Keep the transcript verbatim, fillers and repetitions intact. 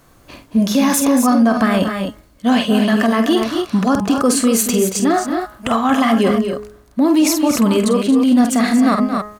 ग्यासको गन्ध पाएँ र हेर्नका लागि बत्तीको स्विच थिच्न डर लाग्यो। म विस्फोट हुने जोखिम लिन चाहन्न।